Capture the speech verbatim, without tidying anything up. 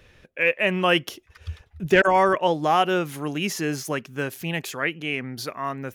And like, there are a lot of releases like the Phoenix Wright games on the